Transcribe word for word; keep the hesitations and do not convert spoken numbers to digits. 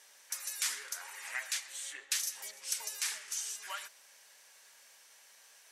Where the heck shit? Who's so loose like